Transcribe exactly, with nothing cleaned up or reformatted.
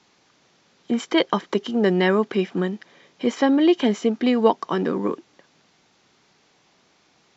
instead of taking the narrow pavement his family can simply walk on the road